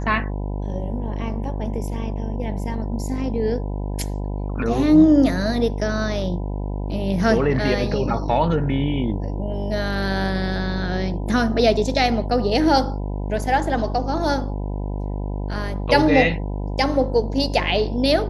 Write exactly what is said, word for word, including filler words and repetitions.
Sai. Ừ đúng rồi, ai cũng bắt bản từ sai thôi, chứ làm sao mà không sai được. Chán nhở đi coi. Ừ, thôi cố lên tìm uh, câu nào khó hơn đi. Uh, thôi bây giờ chị sẽ cho em một câu dễ hơn, rồi sau đó sẽ là một câu khó hơn. Uh, trong okay. một trong một cuộc thi chạy, nếu